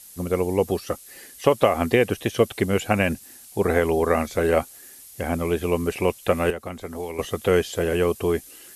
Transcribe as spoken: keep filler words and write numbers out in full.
kaksikymmentäluvun lopussa. Sotahan tietysti sotki myös hänen urheiluuransa ja, ja hän oli silloin myös lottana ja kansanhuollossa töissä ja joutui